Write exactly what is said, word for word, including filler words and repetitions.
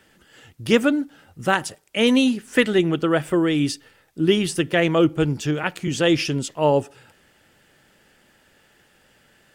Given that any fiddling with the referees leaves the game open to accusations of